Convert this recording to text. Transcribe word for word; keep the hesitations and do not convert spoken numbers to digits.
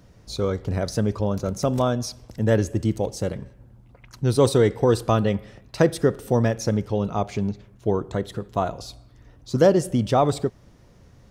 So it can have semicolons on some lines, and that is the default setting. There's also a corresponding TypeScript format semicolon option for TypeScript files. So that is the JavaScript